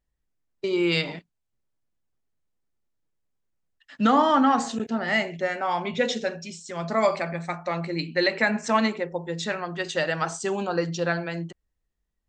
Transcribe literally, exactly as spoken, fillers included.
Sì. No, no, assolutamente, no, mi piace tantissimo, trovo che abbia fatto anche lì delle canzoni che può piacere o non piacere, ma se uno legge realmente